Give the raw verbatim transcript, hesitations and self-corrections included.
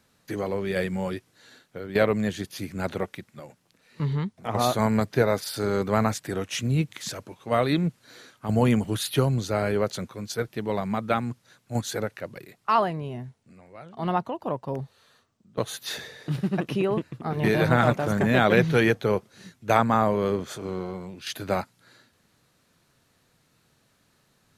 festivalovi aj môj v Jaromnežicích nad Rokytnou. Uh-huh. A som teraz dvanásty ročník, sa pochválim, a môjim hosťom v zahajovacom koncerte bola Madame Montserrat Caballé. Ale nie. No, ona má koľko rokov? Dosť. A kill? A nie, je, to nie, ale je to, je to dáma už teda